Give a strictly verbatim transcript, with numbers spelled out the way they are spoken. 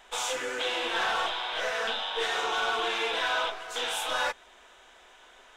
Shooting out and billowing out just like